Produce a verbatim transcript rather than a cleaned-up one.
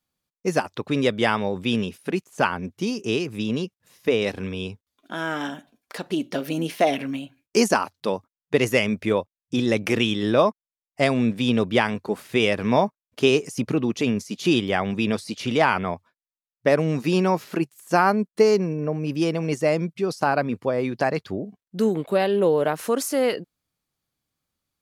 Esatto, quindi abbiamo vini frizzanti e vini fermi. Ah, capito, vini fermi. Esatto, per esempio il Grillo è un vino bianco fermo che si produce in Sicilia, un vino siciliano. Per un vino frizzante non mi viene un esempio, Sara, mi puoi aiutare tu? Dunque, allora, forse